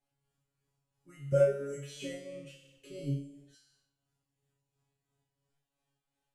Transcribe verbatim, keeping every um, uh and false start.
We better exchange keys.